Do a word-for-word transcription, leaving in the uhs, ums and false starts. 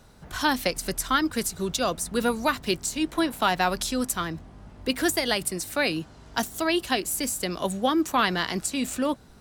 Perfect for time-critical jobs with a rapid two point five hour cure time. Because they're latent-free, a three-coat system of one primer and two floor